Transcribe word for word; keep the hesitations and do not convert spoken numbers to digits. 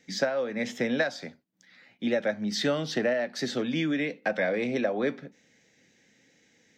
en este enlace y la transmisión será de acceso libre a través de la web